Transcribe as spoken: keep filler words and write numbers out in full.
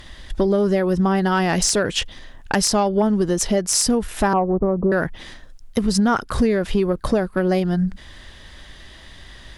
Below there with mine eye I searched. I saw one with his head so foul with ordure, it was not clear if he were clerk or layman.